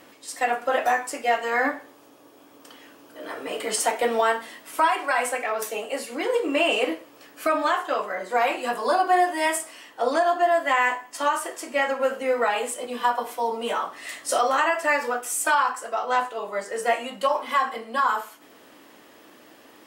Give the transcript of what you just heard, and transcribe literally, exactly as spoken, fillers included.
Just kind of put it back together. I'm gonna make your second one. Fried rice, like I was saying, is really made from leftovers, right? You have a little bit of this, a little bit of that, toss it together with your rice, and you have a full meal. So a lot of times what sucks about leftovers is that you don't have enough